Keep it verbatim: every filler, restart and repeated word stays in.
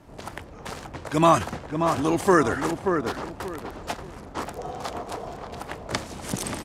Come on, come on, a little further, a little further, a little further.